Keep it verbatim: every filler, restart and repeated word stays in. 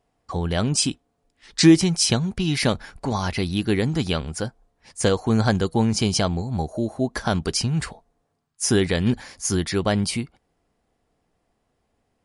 口凉气，只见墙壁上挂着一个人的影子，在昏暗的光线下模模糊糊看不清楚。此人四肢弯曲，